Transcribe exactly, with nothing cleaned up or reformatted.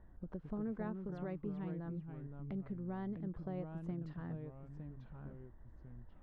But the but phonograph, the phonograph was right behind, was right them, behind them and could run and, and play, run at the same time.